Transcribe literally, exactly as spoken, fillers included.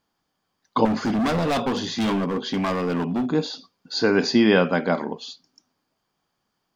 Confirmada la posición aproximada de los buques, se decide atacarlos.